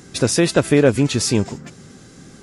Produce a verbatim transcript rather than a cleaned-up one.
Esta sexta-feira, vinte e cinco